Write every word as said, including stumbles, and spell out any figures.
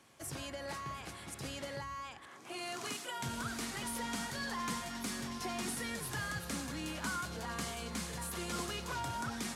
Speed the light, speed the light. Here we go, like satellites, chasing stars, but we are blind. Still we grow.